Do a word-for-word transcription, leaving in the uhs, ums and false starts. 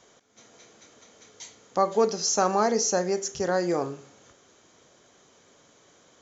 погода в самаре советский район